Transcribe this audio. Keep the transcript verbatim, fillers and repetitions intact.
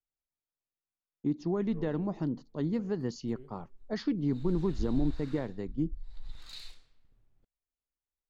Yettwali-d ar Muḥend Ṭṭeyyeb ad as-yeqqar: Acu i d-yewwin bu tzammumt-agi ar dagi?